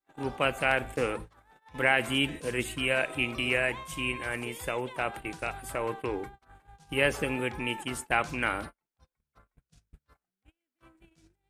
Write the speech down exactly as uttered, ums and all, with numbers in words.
रूपाचा अर्थ Brazil, Russia, India, चीन आणि south Africa असा होतो. या संघटनेची स्थापना